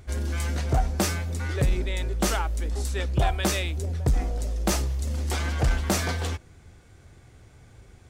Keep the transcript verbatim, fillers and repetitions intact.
Laid in the tropics, sip lemonade.